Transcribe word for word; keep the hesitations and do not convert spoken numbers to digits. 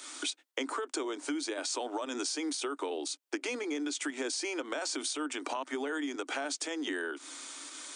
and crypto enthusiasts all run in the same circles. The gaming industry has seen a massive surge in popularity in the past ten years.